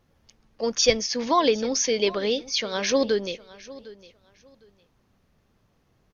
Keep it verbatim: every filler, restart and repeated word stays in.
contiennent souvent les noms célébrés sur un jour donné.